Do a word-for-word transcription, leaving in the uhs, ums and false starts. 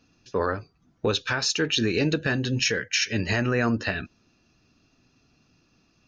was pastor to the Independent Church in Henley-on-Thames.